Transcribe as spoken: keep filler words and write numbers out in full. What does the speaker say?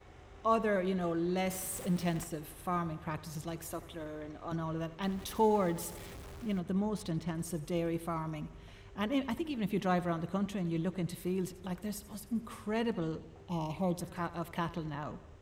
other, you know, less intensive farming practices like suckler and, and all of that, and towards, you know, the most intensive dairy farming. And I think even if you drive around the country and you look into fields, like there's incredible uh, herds of, ca- of cattle now.